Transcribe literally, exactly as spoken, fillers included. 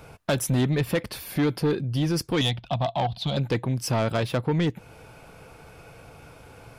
Als Nebeneffekt führte dieses Projekt aber auch zur Entdeckung zahlreicher Kometen.